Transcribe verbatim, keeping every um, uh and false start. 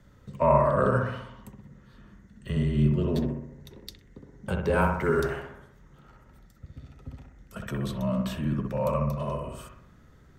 are a little adapter that goes on to the bottom of